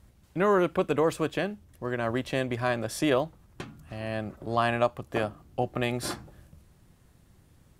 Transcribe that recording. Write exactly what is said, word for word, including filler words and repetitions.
In order to put the door switch in, we're going to reach in behind the seal and line it up with the openings